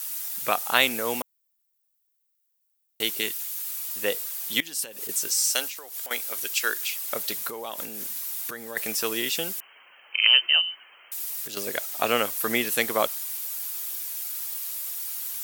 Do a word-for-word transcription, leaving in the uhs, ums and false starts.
but I know my take it that you just said it's a central point of the church of to go out and bring reconciliation. Yeah. Which is like, I don't know, for me to think about